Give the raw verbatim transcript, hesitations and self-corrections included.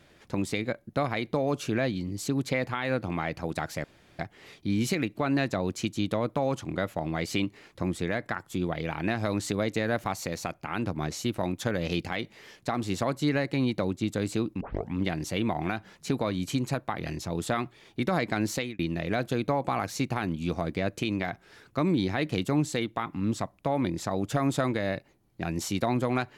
同時都喺多處咧燃燒車胎啦，同埋投擲石。而以色列軍咧就設置咗多重嘅防衛線，同時咧隔住圍欄咧向示威者咧發射實彈同埋施放催淚氣體。暫時所知咧，經已導致最少五人死亡啦，超過二千七百人受傷，亦都係近四年嚟咧最多巴勒斯坦人遇害嘅一天嘅。咁而喺其中四百五十多名受槍傷嘅人士當中咧，